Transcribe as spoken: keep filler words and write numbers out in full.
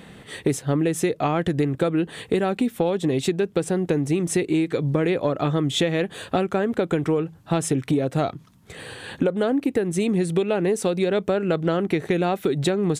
इस हमले से आठ दिन कबल इराकी फ़ौज ने शिद्दत पसंद तंजीम से एक बड़े और अहम शहर अल-काइम का कंट्रोल हासिल किया था। लबनान की तंजीम हिज़्बुल्लाह ने सऊदी अरब पर लबनान के खिलाफ जंग